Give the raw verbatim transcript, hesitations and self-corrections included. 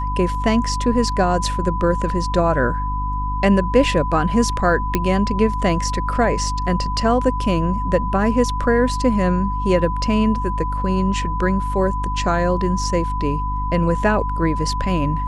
gave thanks to his gods for the birth of his daughter. And the bishop on his part began to give thanks to Christ, and to tell the king that by his prayers to him he had obtained that the queen should bring forth the child in safety, and without grievous pain.